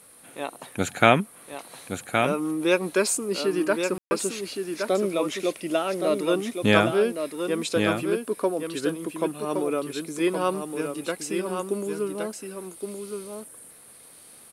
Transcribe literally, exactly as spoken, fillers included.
Ja. Was kam? Ja. Was kam? Ähm, währenddessen ich hier die Dachse standen, glaube ich, glaub, die lagen da drin. Ja. Die haben mich dann ja. irgendwie mitbekommen, ob die, die Wind bekommen haben oder mich gesehen haben, während die Dachse am Rumwuseln war.